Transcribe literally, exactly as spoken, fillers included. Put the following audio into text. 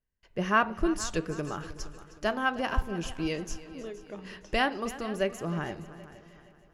Wir haben Kunststücke gemacht. Dann haben wir Affen gespielt. Oh Gott. Bernd musste um sechs Uhr heim.